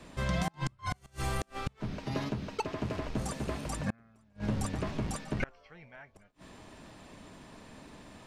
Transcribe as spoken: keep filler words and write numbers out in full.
Got three magnets.